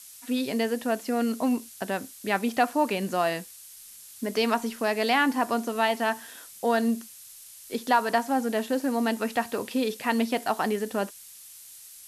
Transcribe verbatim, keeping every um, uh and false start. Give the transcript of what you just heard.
wie ich in der Situation um, oder ja, wie ich da vorgehen soll. Mit dem, was ich vorher gelernt habe und so weiter. Und ich glaube, das war so der Schlüsselmoment, wo ich dachte, okay, ich kann mich jetzt auch an die Situation